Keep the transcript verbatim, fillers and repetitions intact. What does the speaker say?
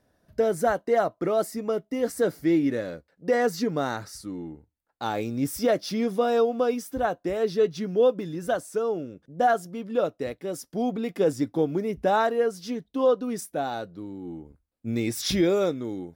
Até a próxima terça-feira, dez de março. A iniciativa é uma estratégia de mobilização das bibliotecas públicas e comunitárias de todo o estado. Neste ano,